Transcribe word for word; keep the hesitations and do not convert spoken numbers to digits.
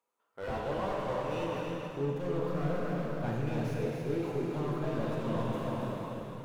ৰাৱণৰ পত্নী শূৰ্পণখাৰ কাহিনী আছে। এই শূৰ্পণখাই